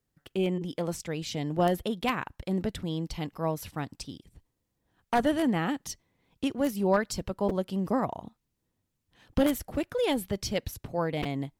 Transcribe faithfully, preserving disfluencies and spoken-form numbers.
in the illustration was a gap in between Tent Girl's front teeth. Other than that, it was your typical looking girl. But as quickly as the tips poured in,